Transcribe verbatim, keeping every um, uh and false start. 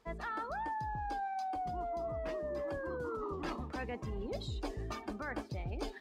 Pragatish, birthday,